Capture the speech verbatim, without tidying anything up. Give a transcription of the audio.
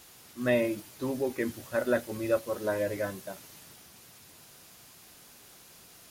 May tuvo que empujar la comida por la garganta.